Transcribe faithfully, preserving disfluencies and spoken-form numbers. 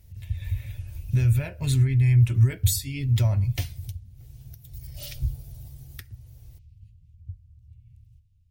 The event was renamed Rip-C Donny.